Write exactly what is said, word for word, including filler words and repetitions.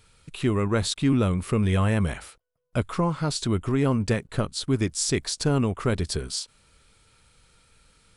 secure a rescue loan from the I M F. Accra has to agree on debt cuts with its six external creditors.